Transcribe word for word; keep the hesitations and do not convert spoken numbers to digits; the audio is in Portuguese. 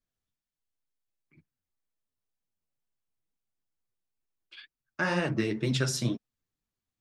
É, de repente assim,